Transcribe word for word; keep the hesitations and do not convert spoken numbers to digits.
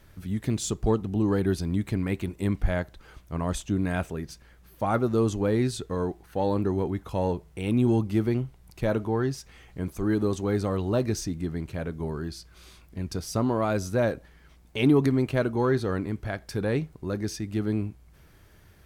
If you can support the Blue Raiders and you can make an impact on our student athletes, five of those ways are fall under what we call annual giving categories, and three of those ways are legacy giving categories. And to summarize that, annual giving categories are an impact today, legacy giving